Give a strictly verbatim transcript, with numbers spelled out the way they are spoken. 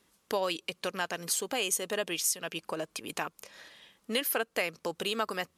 Poi è tornata nel suo paese per aprirsi una piccola attività. Nel frattempo, prima come